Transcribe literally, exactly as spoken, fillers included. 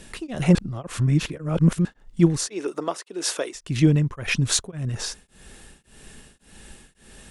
Looking at Henry from Eschlichtenrad, you will see that the muscular's face gives you an impression of squareness.